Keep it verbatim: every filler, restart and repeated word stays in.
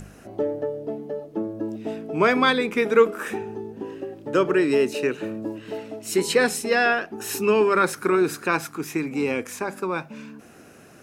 Мой маленький друг, добрый вечер. Сейчас я снова раскрою сказку Сергея Аксакова